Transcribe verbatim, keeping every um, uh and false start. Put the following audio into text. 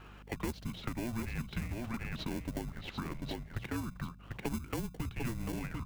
Augustus had already obtained himself among his friends a character of an eloquent young lawyer